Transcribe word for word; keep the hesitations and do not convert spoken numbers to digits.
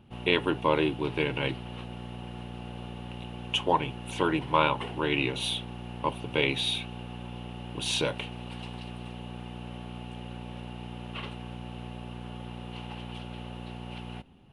everybody within a twenty, thirty mile radius of the base was sick.